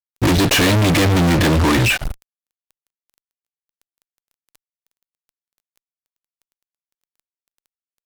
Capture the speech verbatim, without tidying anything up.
Bydd y trên ugain munud yn hwyr.